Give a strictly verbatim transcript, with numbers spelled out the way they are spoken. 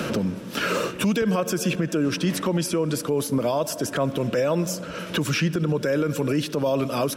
Zudem hat sie sich mit der Justizkommission des Grossen Rats des Kantons Berns zu verschiedenen Modellen von Richterwahlen ausgesprochen.